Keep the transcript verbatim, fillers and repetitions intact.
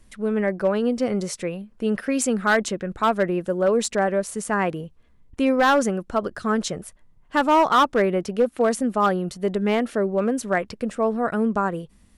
women are going into industry, the increasing hardship and poverty of the lower strata of society, the arousing of public conscience, have all operated to give force and volume to the demand for a woman's right to control her own body,